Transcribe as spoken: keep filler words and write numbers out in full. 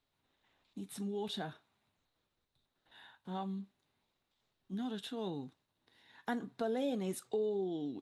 Need some water. Um, not at all. And Berlin is all